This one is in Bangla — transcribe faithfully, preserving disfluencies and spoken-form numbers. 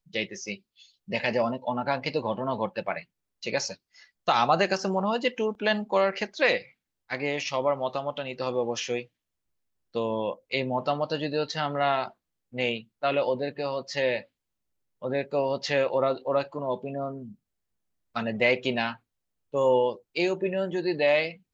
যাইতেছি, দেখা যায় অনেক অনাকাঙ্ক্ষিত ঘটনা ঘটতে পারে। ঠিক আছে, তো আমাদের কাছে মনে হয় যে ট্যুর প্ল্যান করার ক্ষেত্রে আগে সবার মতামতটা নিতে হবে অবশ্যই। তো এই মতামতটা যদি হচ্ছে আমরা নেই, তাহলে ওদেরকে হচ্ছে ওদেরকে হচ্ছে ওরা ওরা কোনো অপিনিয়ন মানে দেয় কিনা। তো এই ওপিনিয়ন যদি দেয়